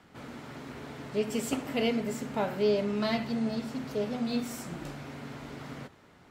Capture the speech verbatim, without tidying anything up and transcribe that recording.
Gente, esse creme desse pavê é magnifiquíssimo.